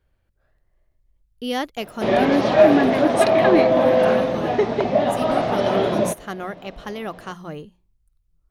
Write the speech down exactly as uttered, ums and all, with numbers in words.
ইয়াত এখন তিনিশ ফুট ওখ চকী ব্যৱহাৰ কৰা হয় যিবোৰ প্ৰদৰ্শন স্থানৰ এফালে ৰখা হয়।